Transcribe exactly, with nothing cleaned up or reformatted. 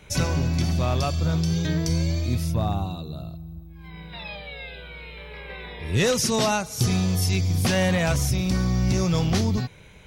Que fala pra mim e fala. Eu sou assim, se quiser é assim, eu não mudo.